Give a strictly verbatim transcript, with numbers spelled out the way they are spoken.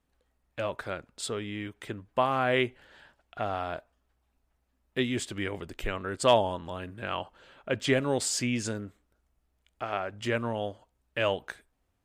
elk hunt. So you can buy, uh, it used to be over the counter. It's all online now. A general season, uh, general elk